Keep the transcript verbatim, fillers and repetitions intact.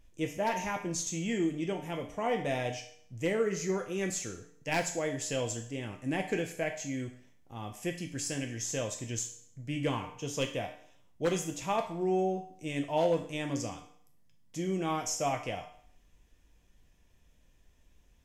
If that happens to you and you don't have a Prime badge, there is your answer. That's why your sales are down. And that could affect you. Uh, fifty percent of your sales could just be gone, just like that. What is the top rule in all of Amazon? Do not stock out.